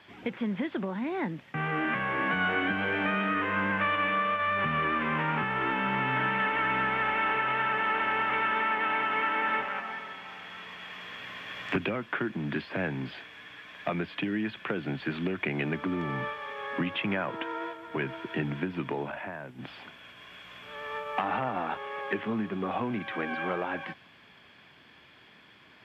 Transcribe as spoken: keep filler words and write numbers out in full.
It's invisible hands. The dark curtain descends. A mysterious presence is lurking in the gloom, reaching out with invisible hands. Aha! If only the Mahoney twins were alive to